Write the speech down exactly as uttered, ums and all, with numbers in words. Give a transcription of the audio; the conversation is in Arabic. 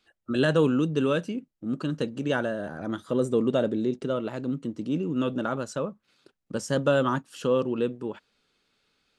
اعمل لها داونلود دلوقتي، وممكن انت تجيلي على على خلص داونلود على بالليل كده ولا حاجه، ممكن تجيلي ونقعد نلعبها سوا. بس هبقى معاك فشار ولب